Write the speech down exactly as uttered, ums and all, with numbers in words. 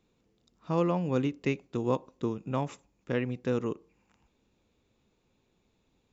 How Long Will IT Take to Walk to North Perimeter Road